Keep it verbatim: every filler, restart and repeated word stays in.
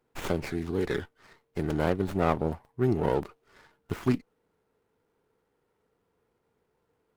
Centuries later, in the Nivens novel Ringworld, the fleet